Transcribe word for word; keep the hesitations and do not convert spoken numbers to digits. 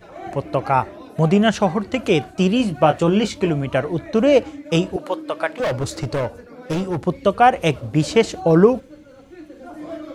উপত্যকা। মদিনা শহর থেকে তিরিশ বা চল্লিশ কিলোমিটার উত্তরে এই উপত্যকাটি অবস্থিত। এই উপত্যকার এক বিশেষ অলৌকিক